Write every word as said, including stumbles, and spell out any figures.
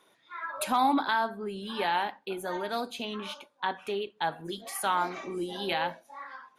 Tome of Leia is a little changed update of leaked song "Leia".